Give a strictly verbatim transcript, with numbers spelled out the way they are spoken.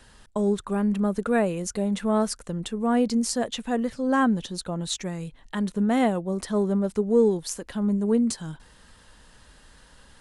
Old Grandmother Grey is going to ask them to ride in search of her little lamb that has gone astray, and the mayor will tell them of the wolves that come in the winter.